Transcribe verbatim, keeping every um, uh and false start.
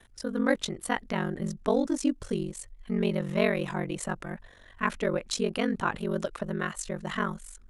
So the merchant sat down as bold as you please, and made a very hearty supper, after which he again thought he would look for the master of the house.